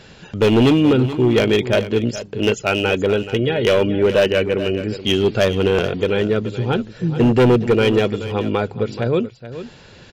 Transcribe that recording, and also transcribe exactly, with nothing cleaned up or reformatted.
በምንም መልኩ የአሜሪካ ድምጽ ነፃና ገለልተኛ ያውም የወዳጅ ሀገር መንግስት ይዞታ የሆነ መገናኛ ብዙሃን እንደ መገናኛ ብዙሃን ማክበር ሳይሆን